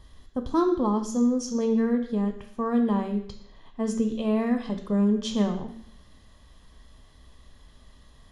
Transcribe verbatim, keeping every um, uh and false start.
The plum blossoms lingered yet for a night, as the air had grown chill.